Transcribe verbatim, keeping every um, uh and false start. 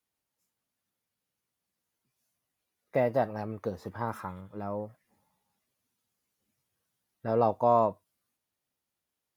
แกจัดงานวันเกิดสิบห้าครั้งแล้วแล้วเราก็